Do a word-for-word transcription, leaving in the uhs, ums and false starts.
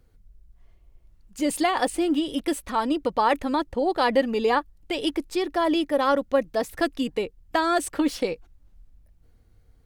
जिसलै असें गी इक स्थानी बपार थमां थोक आर्डर मिलेआ ते इक चिरकाली करार उप्पर दसखत कीते तां अस खुश हे।